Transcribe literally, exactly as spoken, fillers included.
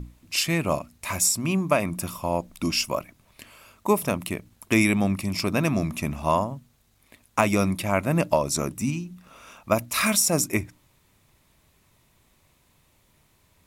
چرا تصمیم و انتخاب دشواره؟ گفتم که غیر ممکن شدن ممکنها، عیان کردن آزادی و ترس از اح...